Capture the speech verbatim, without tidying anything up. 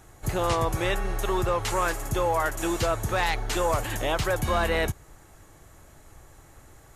Come in through the front door, through the back door. Everybody